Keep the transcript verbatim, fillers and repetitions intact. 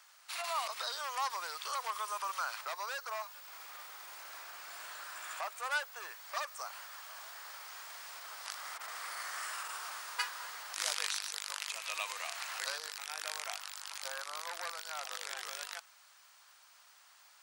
Vabbè, io non lavo vetro, tu dai qualcosa per me. Lavo vetro? Fazzoletti, forza! Io adesso sto cominciando a lavorare, perché eh, non hai lavorato. Eh, non l'ho guadagnato. Non l'hai guadagnato.